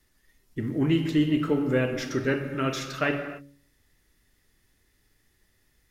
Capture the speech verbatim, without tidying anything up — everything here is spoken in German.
Im Uniklinikum werden Studenten als Streik